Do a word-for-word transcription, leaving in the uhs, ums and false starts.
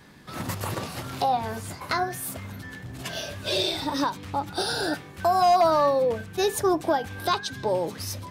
Airs aus. Oh, this looks like vegetables.